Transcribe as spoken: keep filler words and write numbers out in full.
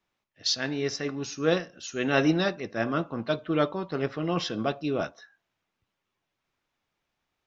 Esan iezaguzue zuen adinak eta eman kontakturako telefono zenbaki bat.